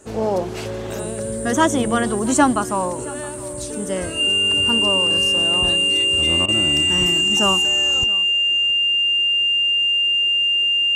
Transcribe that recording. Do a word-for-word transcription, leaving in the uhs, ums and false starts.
사실 이번에도 오디션 봐서 이제 한 거였어요. 대단하네. 네, 그래서